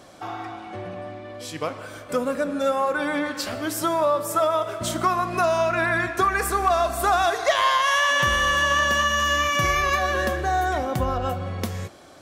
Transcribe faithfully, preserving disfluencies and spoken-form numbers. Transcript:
씨발 떠나간 너를 잡을 수 없어 죽어난 너를 돌릴 수 없어 yeah!